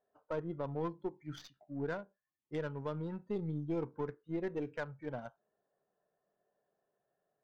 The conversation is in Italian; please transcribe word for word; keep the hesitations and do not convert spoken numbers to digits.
appariva molto più sicura, era nuovamente il miglior portiere del campionato.